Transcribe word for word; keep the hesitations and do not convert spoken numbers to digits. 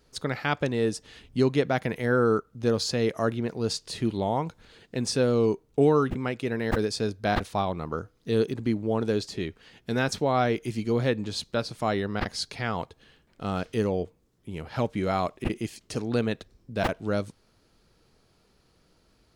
What's going to happen is you'll get back an error that'll say argument list too long. And so, or you might get an error that says bad file number. It'll, it'll be one of those two. And that's why if you go ahead and just specify your max count, uh, it'll, you know, help you out if to limit that rev